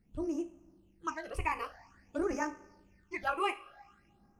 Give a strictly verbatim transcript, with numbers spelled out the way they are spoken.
พรุ่งนี้มันก็หยุดราชการนะรู้หรือยังหยุดแล้วด้วย